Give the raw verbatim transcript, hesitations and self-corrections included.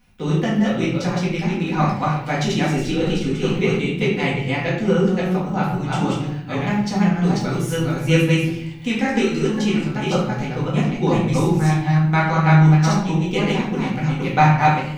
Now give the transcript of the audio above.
Túi tân ở bên trong trên đêm bị hỏng hoạn và chưa kịp sửa chữa thì chú Tiểu biết đến việc này đã thừa căn phòng hỏa của chùa ở năm trăm tuổi Bảo Dương ở Diêm Minh. Kim các biểu tượng trên tác phẩm thành công nhất của Miss Ma mà còn là một trong những cái đẹp của nền văn học Nhật Bản.